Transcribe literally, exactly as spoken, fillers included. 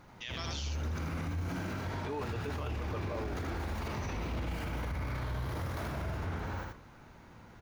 يعني بعد الشغل يو انت تسمع الشغل الاول